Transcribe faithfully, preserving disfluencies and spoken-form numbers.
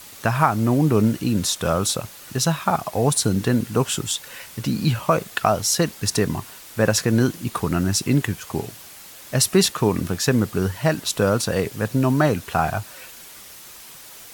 der har nogenlunde ens størrelser, ja, så har årstiden den luksus, at de i høj grad selv bestemmer, hvad der skal ned i kundernes indkøbskurv. Er spidskålen for eksempel blevet halv størrelse af, hvad den normalt plejer,